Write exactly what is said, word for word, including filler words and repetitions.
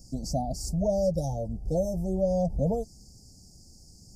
It's like a swear down. They're everywhere. They're